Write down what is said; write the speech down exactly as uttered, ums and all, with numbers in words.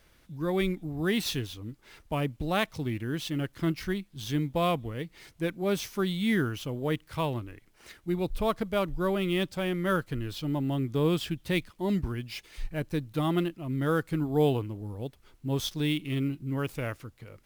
growing racism by black leaders in a country, Zimbabwe, that was for years a white colony. We will talk about growing anti-Americanism among those who take umbrage at the dominant American role in the world, mostly in North Africa.